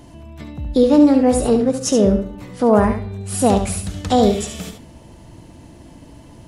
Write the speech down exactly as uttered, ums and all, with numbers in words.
Even numbers end with two, four, six, eight.